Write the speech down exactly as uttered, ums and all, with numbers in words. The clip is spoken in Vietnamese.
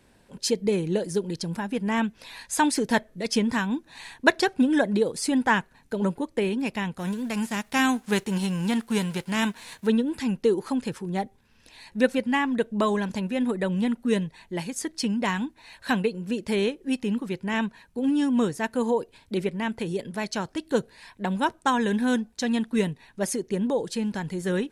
triệt để lợi dụng để chống phá Việt Nam. Song sự thật đã chiến thắng. Bất chấp những luận điệu xuyên tạc, cộng đồng quốc tế ngày càng có những đánh giá cao về tình hình nhân quyền Việt Nam với những thành tựu không thể phủ nhận. Việc Việt Nam được bầu làm thành viên Hội đồng Nhân quyền là hết sức chính đáng, khẳng định vị thế, uy tín của Việt Nam cũng như mở ra cơ hội để Việt Nam thể hiện vai trò tích cực, đóng góp to lớn hơn cho nhân quyền và sự tiến bộ trên toàn thế giới.